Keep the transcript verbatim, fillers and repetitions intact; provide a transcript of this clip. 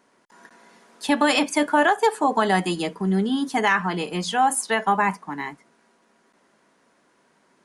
که با ابتکارات فوق‌العادهی کنونی که در حال اجراست رقابت کند.